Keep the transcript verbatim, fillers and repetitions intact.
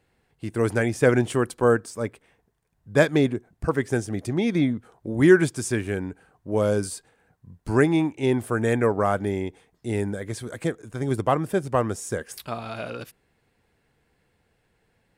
He throws ninety-seven in short spurts. Like, that made perfect sense to me. To me, the weirdest decision was bringing in Fernando Rodney in, I guess, I can't, I think it was the bottom of the fifth, the bottom of the sixth. Uh,